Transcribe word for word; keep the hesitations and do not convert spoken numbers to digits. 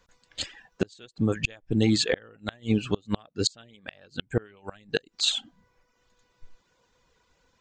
The system of Japanese-era names was not the same as imperial reign dates.